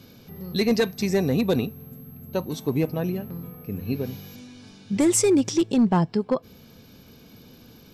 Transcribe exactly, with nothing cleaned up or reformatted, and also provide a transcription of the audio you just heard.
लेकिन जब चीजें नहीं बनी तब उसको भी अपना लिया कि नहीं बनी। दिल से निकली इन बातों को